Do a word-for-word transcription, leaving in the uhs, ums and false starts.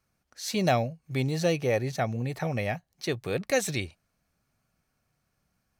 चीनआव बेनि जायगायारि जामुंनि थावनाया जोबोद गाज्रि!